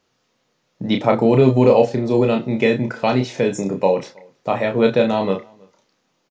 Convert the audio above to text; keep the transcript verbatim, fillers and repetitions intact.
Die Pagode wurde auf dem sogenannten Gelben Kranichfelsen gebaut, daher rührt der Name.